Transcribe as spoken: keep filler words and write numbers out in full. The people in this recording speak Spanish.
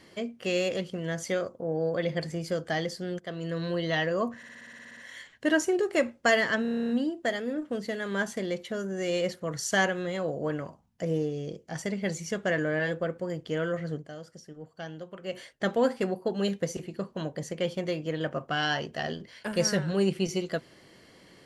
que el gimnasio o el ejercicio tal es un camino muy largo, pero siento que para a mí, para mí me funciona más el hecho de esforzarme o bueno, eh, hacer ejercicio para lograr el cuerpo que quiero, los resultados que estoy buscando, porque tampoco es que busco muy específicos, como que sé que hay gente que quiere la papá y tal, que eso es Ajá. muy difícil